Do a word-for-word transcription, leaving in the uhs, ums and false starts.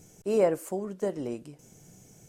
erforderlig